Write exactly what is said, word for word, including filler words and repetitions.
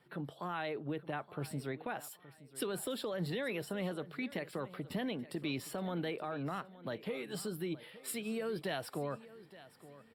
comply with that person's request. So with social engineering, if somebody has a pretext or pretending to be someone they are not, like, hey, this is the C E O's desk, or